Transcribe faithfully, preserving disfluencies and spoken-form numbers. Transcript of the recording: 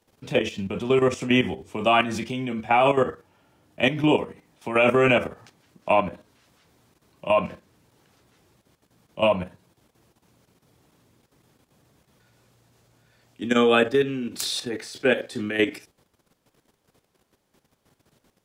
temptation, but deliver us from evil. For thine is the kingdom, power, and glory, forever and ever. Amen. Amen. Amen. You know, I didn't expect to make